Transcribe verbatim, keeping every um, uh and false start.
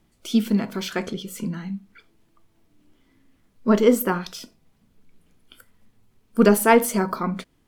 tief in etwas Schreckliches hinein. What is that? Wo das Salz herkommt,